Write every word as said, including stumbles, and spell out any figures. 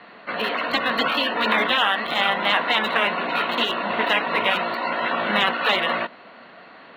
The tip of the teat when you're done, and that sanitizes the teat and protects against mastitis.